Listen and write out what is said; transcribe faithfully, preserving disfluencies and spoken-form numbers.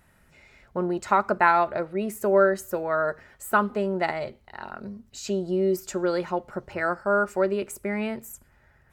When we talk about a resource or something that um, she used to really help prepare her for the experience,